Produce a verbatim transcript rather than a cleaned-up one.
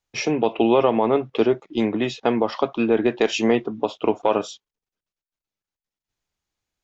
өчен Батулла романын төрек, инглиз һәм башка телләргә тәрҗемә итеп бастыру фарыз.